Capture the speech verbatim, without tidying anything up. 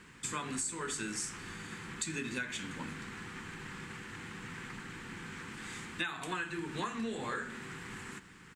from the sources to the detection point. Now, I want to do one more